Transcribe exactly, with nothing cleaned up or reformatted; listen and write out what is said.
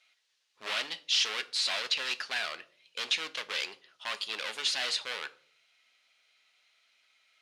One short, solitary clown entered the ring honking an oversized horn.